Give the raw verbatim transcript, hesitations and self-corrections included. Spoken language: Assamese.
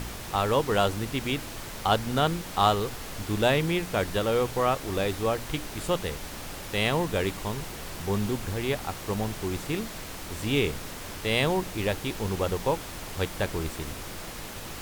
আৰৱ ৰাজনীতিবিদ আদনান আল-দুলাইমীৰ কাৰ্যালয়ৰ পৰা ওলাই যোৱাৰ ঠিক পিছতে তেওঁৰ গাড়ীখন বন্দুকধাৰীয়ে আক্ৰমণ কৰিছিল, যিয়ে তেওঁৰ ইৰাকী অনুবাদকক হত্যা কৰিছিল।